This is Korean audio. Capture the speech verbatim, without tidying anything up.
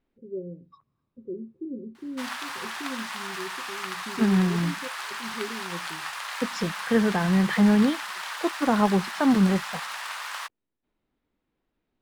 그게 그러니까 웃기는 웃기는 쓰고 웃기는 감도 쓰고 근데 음. 이런 좀 별로인 거지. 그치. 그래서 나는 당연히 스포츠라 하고 십삼 분을 했어.